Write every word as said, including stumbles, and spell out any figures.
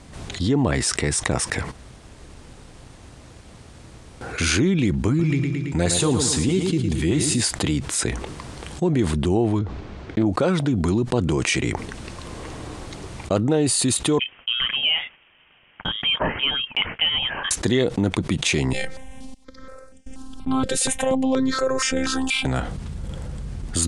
Ямайская сказка. Жили-были на сём свете две сестрицы, обе вдовы, и у каждой было по дочери. Одна из сестер сестре на попечение. Но эта сестра была нехорошая женщина. С